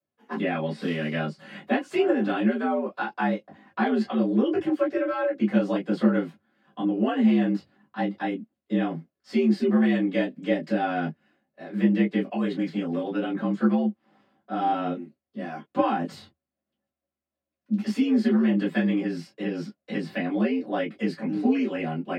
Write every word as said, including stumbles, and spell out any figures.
Yeah, we'll see, I guess. That scene in the diner, though, I, I, I was I was a little bit conflicted about it because, like, the sort of, on the one hand, I, I you know, seeing Superman get, get uh, vindictive always makes me a little bit uncomfortable. Uh, yeah. But seeing Superman defending his, his, his family, like, is completely, un, like,